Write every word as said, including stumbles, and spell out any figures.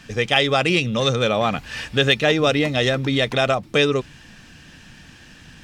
Desde Calle Barién, no desde La Habana. Desde Calle Barién, allá en Villa Clara, Pedro